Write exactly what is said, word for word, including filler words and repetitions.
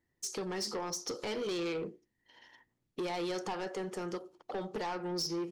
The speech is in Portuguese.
que eu mais gosto é ler. E aí eu tava tentando comprar alguns livros